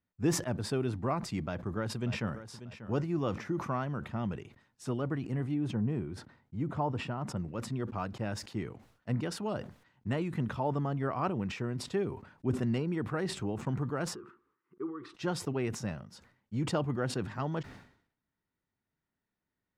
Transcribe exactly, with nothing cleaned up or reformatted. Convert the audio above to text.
This episode is brought to you by Progressive Insurance. Whether you love true crime or comedy, celebrity interviews or news, you call the shots on what's in your podcast queue. And guess what? Now you can call them on your auto insurance too with the Name Your Price tool from Progressive. It works just the way it sounds. You tell Progressive how much...